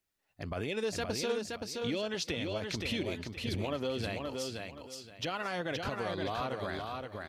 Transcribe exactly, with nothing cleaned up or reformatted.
And by the end of this, episode, this episode, you'll understand, you'll why, understand computing why computing is one of those angles. One of those angles. John and I are going to cover a lot of ground.